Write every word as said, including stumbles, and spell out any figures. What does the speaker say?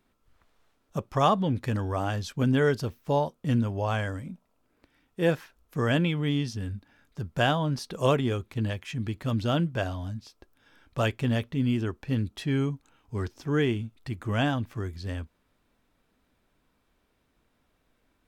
A problem can arise when there is a fault in the wiring. If, for any reason, the balanced audio connection becomes unbalanced by connecting either pin two or three to ground, for example,